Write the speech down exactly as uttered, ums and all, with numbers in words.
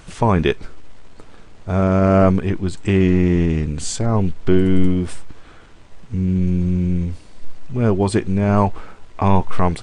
find it. Um, it was in Sound Booth. Mm, where was it now? Oh, crumbs.